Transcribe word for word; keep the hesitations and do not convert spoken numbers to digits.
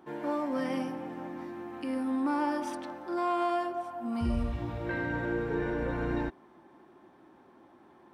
away. You must love me.